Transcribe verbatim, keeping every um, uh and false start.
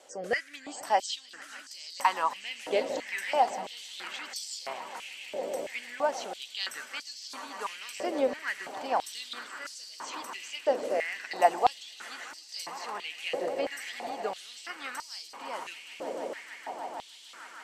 son administration de tutelle, alors même qu'elle figurait à son dossier judiciaire. Une loi sur les cas de pédophilie dans l'enseignement adoptée en deux mille sept à la suite de cette affaire, la loi sur les cas de pédophilie dans l'enseignement a été adoptée.